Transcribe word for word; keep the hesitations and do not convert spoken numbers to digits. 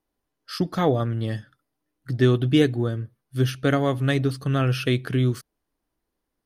"Szukała mnie; gdy odbiegłem, wyszperała w najdoskonalszej kryjówce."